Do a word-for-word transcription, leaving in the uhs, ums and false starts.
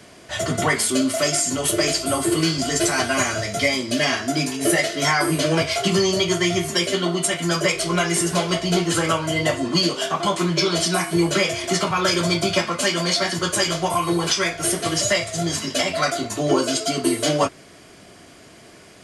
The breaks on new faces, no space for no fleas. Let's tie down the game now. Nigga, exactly how we want it. Giving these niggas they hits, they feel it. We taking them back to a nineties moment. These niggas ain't on it, they never will. I'm pumping the drill and you knocking your back. This come out later, man, decapitate them, man, scratch a potato ball on one track. The simplest fact is niggas can act like your boys and still be void.